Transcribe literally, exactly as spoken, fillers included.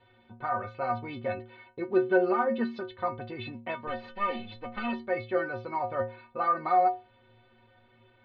Paris last weekend. It was the largest such competition ever staged. The Paris-based journalist and author Lara Mala